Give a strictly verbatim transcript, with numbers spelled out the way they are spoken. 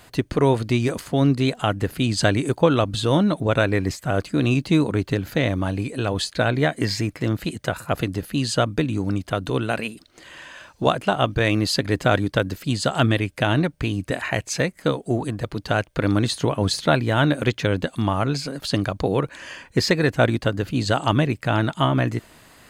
tipprovdi fondi għad-difiża li ikollha bżonn wara li l-Istati Uniti uriet il-fehma li l-Awstralja iżżid l-infiq tagħha fid-difiża biljuni ta' dollari. Waqt laqgħa bejn is-Segretarju tad-Difiża Amerikan Pete Hegseth u d-Deputat Prim Ministru Awstraljan Richard Marles f'Singapore, is-Segretarju tad-Difiża Amerikan għamel